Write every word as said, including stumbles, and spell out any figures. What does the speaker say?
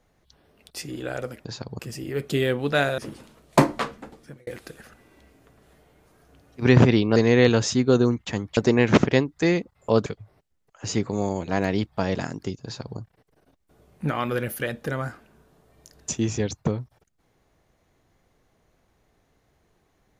Sí, la verdad Esa, bueno. que sí, es que puta, sí. Se me cae el teléfono. ¿Qué preferís? ¿No tener el hocico de un chancho? ¿No tener frente? Otro. Así como la nariz para adelante y toda esa weón. No, no tener frente nada más. Sí, cierto.